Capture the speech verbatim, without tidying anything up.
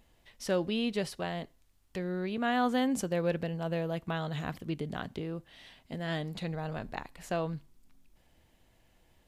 So we just went three miles in. So there would have been another like mile and a half that we did not do, and then turned around and went back. So